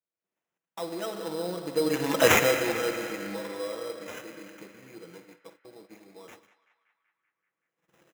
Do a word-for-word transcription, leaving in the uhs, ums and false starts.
أولياء الأمور بدورهم أشادوا هذه المرة بالشيء الكبير الذي تقوم به المؤسسة.